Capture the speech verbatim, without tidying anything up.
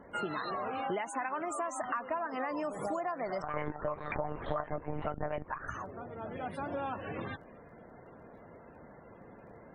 final. Las aragonesas acaban el año fuera de descuento con cuatro puntos de ventaja.